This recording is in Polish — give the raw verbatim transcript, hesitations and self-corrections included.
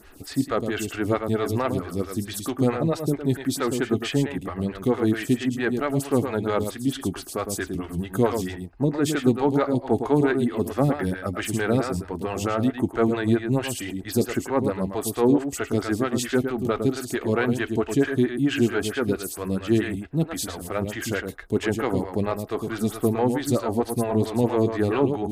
Ci papież prywatnie rozmawiał z arcybiskupem, a następnie wpisał się do księgi pamiątkowej w siedzibie prawosławnego arcybiskupstwa Cypru w Nikozji. Modlę się do Boga o pokorę i odwagę, abyśmy razem podążali ku pełnej jedności i za przykładem apostołów przekazywali światu braterskie orędzie pociechy i żywe świadectwo nadziei, napisał Franciszek. Podziękował ponadto Chryzostomowi za owocną rozmowę o dialogu,